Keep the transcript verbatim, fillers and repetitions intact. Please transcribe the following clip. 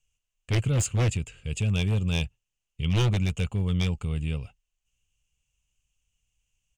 Как раз хватит, хотя, наверное, и много для такого мелкого дела.